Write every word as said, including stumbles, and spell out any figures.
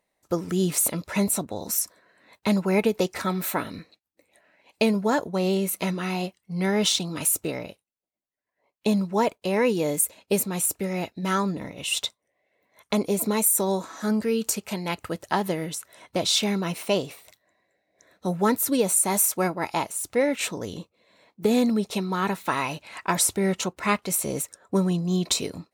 beliefs and principles? And where did they come from? In what ways am I nourishing my spirit? In what areas is my spirit malnourished? And is my soul hungry to connect with others that share my faith? But once we assess where we're at spiritually, then we can modify our spiritual practices when we need to.